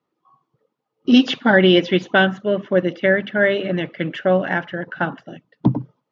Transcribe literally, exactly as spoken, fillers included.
Each party is responsible for the territory in their control after a conflict.